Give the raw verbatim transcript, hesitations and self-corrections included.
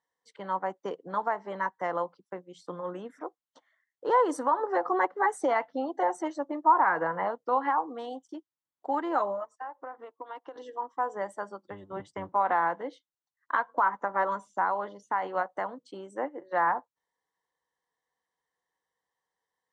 que não vai ter, não vai ver na tela o que foi visto no livro. E é isso, vamos ver como é que vai ser a quinta e a sexta temporada, né? Eu estou realmente curiosa para ver como é que eles vão fazer essas outras duas temporadas. A quarta vai lançar, hoje saiu até um teaser já.